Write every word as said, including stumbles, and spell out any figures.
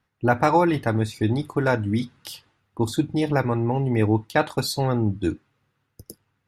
La parole est à Monsieur Nicolas Dhuicq, pour soutenir l'amendement numéro quatre cent vingt-deux.